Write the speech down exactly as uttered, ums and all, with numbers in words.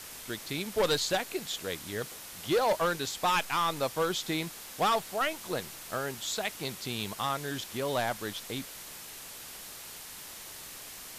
team for the second straight year. Gill earned a spot on the first team, while Franklin earned second team honors. Gill averaged eight